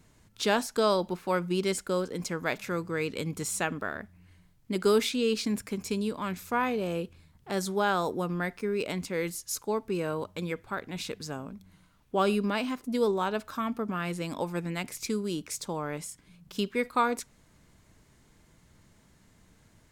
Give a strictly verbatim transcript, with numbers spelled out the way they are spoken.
just go before Venus goes into retrograde in December. Negotiations continue on Friday as well when Mercury enters Scorpio in your partnership zone. While you might have to do a lot of compromising over the next two weeks, Taurus, keep your cards